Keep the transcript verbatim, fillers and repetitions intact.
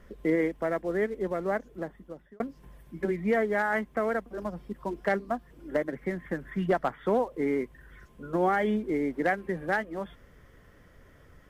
eh, para poder evaluar la situación. Y hoy día ya a esta hora podemos decir con calma, la emergencia en sí ya pasó, eh, no hay eh, grandes daños.